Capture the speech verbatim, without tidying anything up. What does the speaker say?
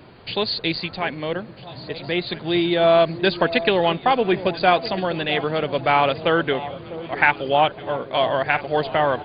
A C type motor. It's basically, um, this particular one probably puts out somewhere in the neighborhood of about a third to a, or half a watt or, or half a horsepower of